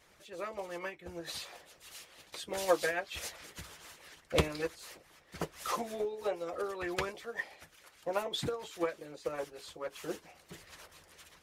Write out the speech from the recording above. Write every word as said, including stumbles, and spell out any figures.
I'm only making this smaller batch, and it's cool in the early winter, and I'm still sweating inside this sweatshirt.